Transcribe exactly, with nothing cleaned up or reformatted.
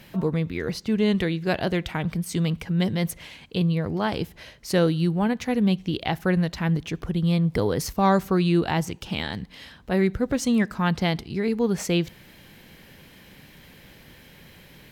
or maybe you're a student or you've got other time-consuming commitments in your life. So you want to try to make the effort and the time that you're putting in go as far for you as it can. By repurposing your content, you're able to save